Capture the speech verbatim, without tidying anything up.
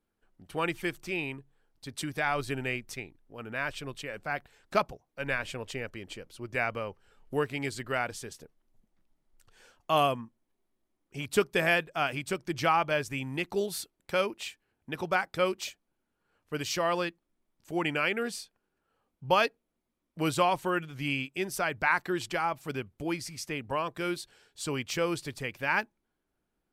From twenty fifteen to two thousand eighteen. Won a national cha- in fact, couple of national championships with Dabo working as a grad assistant. Um, he took the head. Uh, he took the job as the Nichols coach, Nickelback coach for the Charlotte forty-niners, but was offered the inside backers job for the Boise State Broncos, so he chose to take that.